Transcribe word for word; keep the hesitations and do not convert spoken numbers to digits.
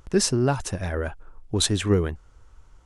This latter error was his ruin.